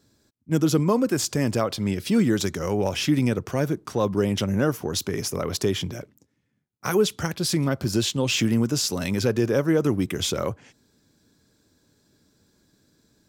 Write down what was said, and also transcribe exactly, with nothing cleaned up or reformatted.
Now, there's a moment that stands out to me a few years ago while shooting at a private club range on an Air Force base that I was stationed at. I was practicing my positional shooting with a sling as I did every other week or so,